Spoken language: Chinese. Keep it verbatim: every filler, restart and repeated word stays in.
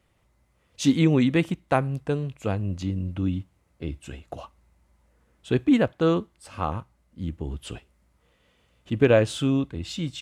是因为伊要去担当全人类的罪过，所以彼拉多查伊无罪。希伯来书第四章